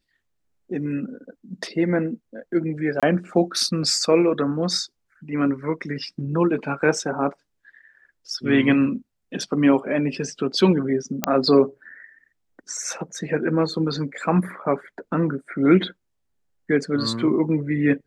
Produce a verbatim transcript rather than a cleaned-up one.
in Themen irgendwie reinfuchsen soll oder muss, für die man wirklich null Interesse hat. Mhm. Deswegen ist bei mir auch ähnliche Situation gewesen. Also es hat sich halt immer so ein bisschen krampfhaft angefühlt, wie als würdest du Mhm. irgendwie